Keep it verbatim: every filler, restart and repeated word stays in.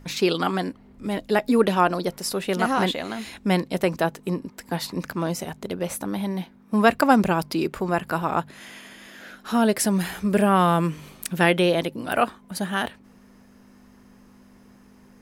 skillnad, men, men eller, jo, det har nog jättestor skillnad, men, skillnad. Men jag tänkte att inte, kanske inte kan man ju säga att det är det bästa med henne. Hon verkar vara en bra typ, hon verkar ha, ha liksom bra värderingar och, och så här.